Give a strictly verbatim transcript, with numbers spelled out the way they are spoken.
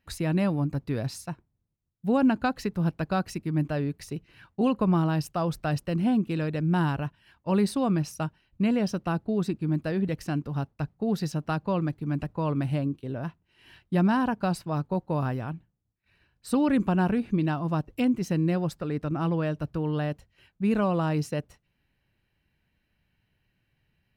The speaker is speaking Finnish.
neuvontatyössä. Vuonna kaksituhattakaksikymmentäyksi ulkomaalaistaustaisten henkilöiden määrä oli Suomessa neljäsataakuusikymmentäyhdeksäntuhatta kuusisataakolmekymmentäkolme henkilöä ja määrä kasvaa koko ajan. Suurimpana ryhminä ovat entisen Neuvostoliiton alueelta tulleet virolaiset,